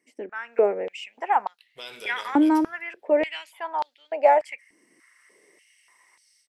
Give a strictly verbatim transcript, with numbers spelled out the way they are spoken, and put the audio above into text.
ben görmemişimdir ama ben de, ya ben anlamlı de. bir korelasyon olduğunu gerçekten